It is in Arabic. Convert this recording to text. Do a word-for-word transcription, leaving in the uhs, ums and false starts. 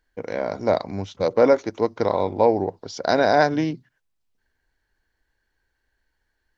آه، لا، مستقبلك اتوكل على الله وروح، بس انا اهلي